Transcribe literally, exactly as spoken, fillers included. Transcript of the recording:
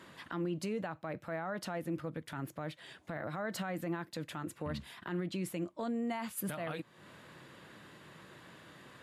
And we do that by prioritising public transport, prioritising active transport, mm. and reducing unnecessary... No, I-